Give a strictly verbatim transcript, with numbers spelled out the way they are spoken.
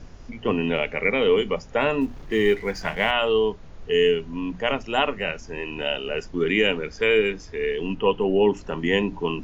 Hamilton en la carrera de hoy bastante rezagado, eh, caras largas en la, la escudería de Mercedes, eh, un Toto Wolff también con